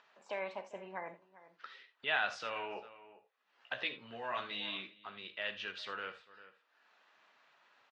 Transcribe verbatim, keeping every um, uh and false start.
stereotypes have you heard? Yeah, so I think more on the on the edge of sort of